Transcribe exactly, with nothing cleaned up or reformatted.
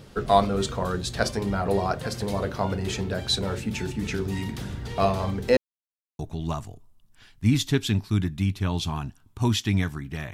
on those cards, testing them out a lot, testing a lot of combination decks in our future future league. Um, and local level. These tips included details on posting every day,